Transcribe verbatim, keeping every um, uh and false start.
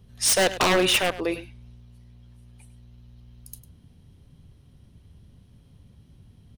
said Ollie sharply.